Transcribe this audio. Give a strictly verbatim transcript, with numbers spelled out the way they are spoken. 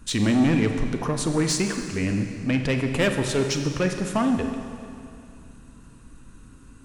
She may merely have put the cross away secretly and may take a careful search of the place to find it.